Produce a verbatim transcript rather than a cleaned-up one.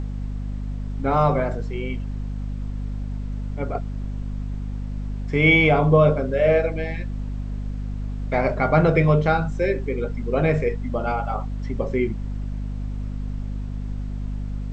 No, que asesino. Epa. Sí, aún puedo defenderme. Ca- Capaz no tengo chance, pero los tiburones es tipo, nada, no, es imposible.